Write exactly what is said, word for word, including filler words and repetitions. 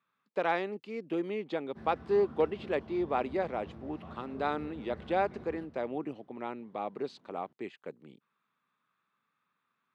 تراین کہِ دوٚیمہِ جنگہٕ پتہٕ گۄڈٕنِچہِ لٹہِ واریاہ راجپوت خاندان یکجاہ تہٕ کٔرٕن تیموری حکمران بابرس خٕلاف پیش قدمی۔